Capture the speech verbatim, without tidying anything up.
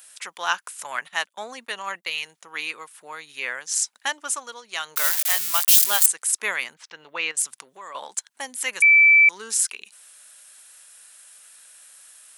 Mister Blackthorne had only been ordained three or four years, and was a little younger and much less experienced in the ways of the world than Sigismund Zaluski.